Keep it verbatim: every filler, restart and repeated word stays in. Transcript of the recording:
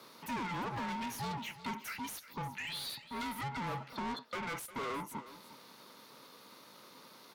Dehors, dans la maison du Patrice Probus, neveu de la pro Anastase.